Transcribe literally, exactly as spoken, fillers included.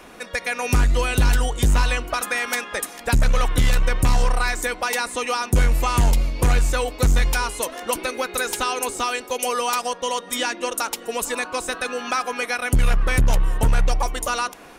Que no marcho en la luz y salen par de mentes. Ya tengo los clientes pa' ahorrar ese payaso, yo ando en fajo. Pero él se busca ese caso. Los tengo estresados, no saben cómo lo hago todos los días, Jordan. Como si en el closet tengo un mago, me agarren mi respeto. O me toca pitar la